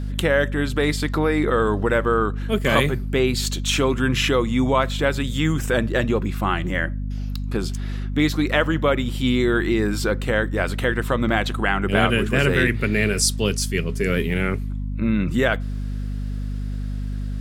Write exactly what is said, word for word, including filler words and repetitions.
characters, basically, or whatever okay. puppet-based children's show you watched as a youth, and, and you'll be fine here. Because basically everybody here is a character, yeah, is a character from the Magic Roundabout. Yeah, that, which that was had a very Banana Splits feel to it, you know? Mm, yeah.